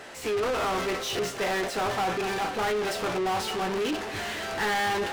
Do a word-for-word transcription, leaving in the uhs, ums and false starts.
seal uh, which is there itself. I've been applying this for the last one week, and